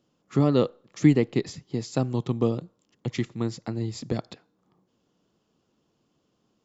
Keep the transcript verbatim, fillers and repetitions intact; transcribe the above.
Throughout the three decades he has some notable achievements under his belt.